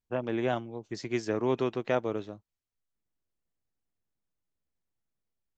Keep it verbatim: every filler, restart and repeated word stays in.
ऐसा मिल गया हमको, किसी की जरूरत हो तो क्या भरोसा।